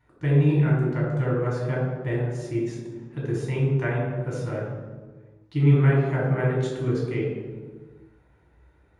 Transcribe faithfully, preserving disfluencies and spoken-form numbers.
Penny and the doctor must have been seized at the same time as I. Jimmy might have managed to escape.